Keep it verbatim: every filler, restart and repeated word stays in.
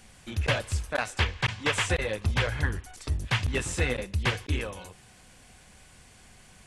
He cuts faster. You said you're hurt. You said you're ill.